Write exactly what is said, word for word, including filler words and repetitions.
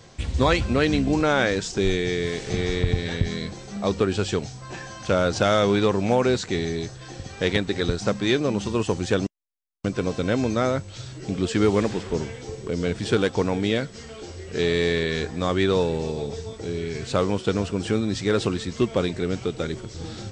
No hay, no hay ninguna este, eh, autorización. O sea, se ha oído rumores que hay gente que les está pidiendo. Nosotros oficialmente no tenemos nada. Inclusive, bueno, pues por en beneficio de la economía, eh, no ha habido, eh, sabemos, tenemos condiciones, ni siquiera solicitud para incremento de tarifas.